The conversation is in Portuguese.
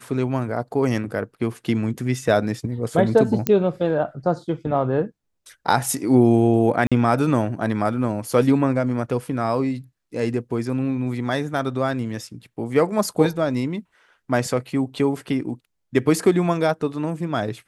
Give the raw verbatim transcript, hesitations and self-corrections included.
fui ler o mangá correndo, cara, porque eu fiquei muito viciado nesse negócio, foi Mas tu muito bom. assistiu no final, tu assistiu o final dele? Assi- o animado não, animado não. Só li o mangá mesmo até o final e, e aí depois eu não, não vi mais nada do anime, assim. Tipo, eu vi algumas coisas Pô, do anime, mas só que o que eu fiquei. o- Depois que eu li o mangá todo, eu não vi mais.